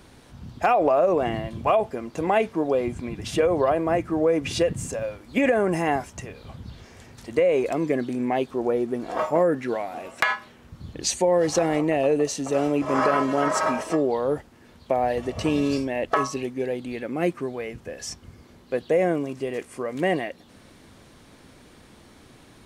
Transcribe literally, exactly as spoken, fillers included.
Hello and welcome to Microwave Me, the show where I microwave shit so you don't have to. Today I'm going to be microwaving a hard drive. As far as I know, this has only been done once before by the team at Is It a Good Idea to Microwave This? But they only did it for a minute.